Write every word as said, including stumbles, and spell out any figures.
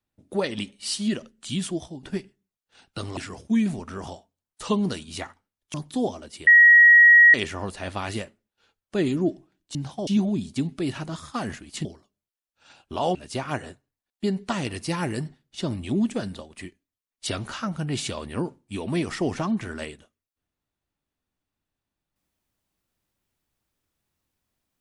怪力吸着急速后退，等是恢复之后，噌的一下就坐了起来。这时候才发现被褥浸透，几乎已经被他的汗水浸透了。老板的家人便带着家人向牛圈走去，想看看这小牛有没有受伤之类的。